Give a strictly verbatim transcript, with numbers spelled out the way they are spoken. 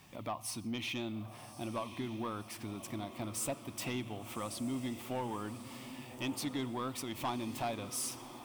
about submission and about good works, because it's going to kind of set the table for us moving forward into good works that we find in Titus.